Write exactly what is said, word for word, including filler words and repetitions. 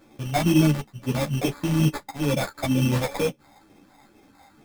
nari maze kugira ingufu nyinshi kubera akamenyero ke